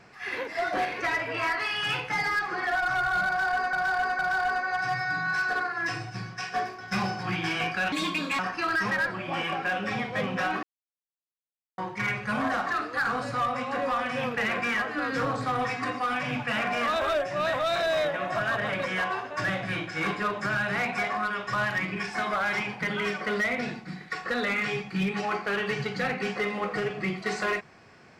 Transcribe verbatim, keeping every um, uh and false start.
चढ़ गया वे कलामुरो ये करनी तंगा क्यों ना करो ये करनी तंगा ओके कंगा दो सौ विच पानी पै गया दो सौ विच पानी पै गया जो कर गया मैं पीछे जो कर गया और पर ही सवारी कली कलैनी कलैनी थी मोटर विच चढ़ गई ते मोटर विच सड़